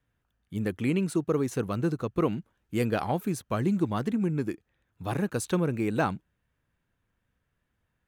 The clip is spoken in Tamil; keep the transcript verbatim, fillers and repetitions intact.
இந்த கிளீனிங் சூப்பர்வைசர் வந்ததுக்கு அப்புறம் எங்க ஆஃபீஸ் பளிங்கு மாதிரி மின்னுது, வர்ற கஸ்டமருங்க எல்லாம்